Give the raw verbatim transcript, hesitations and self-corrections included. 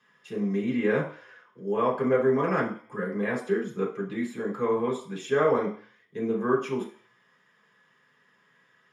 Media. Welcome, everyone. I'm Greg Masters, the producer and co-host of the show, and in the virtual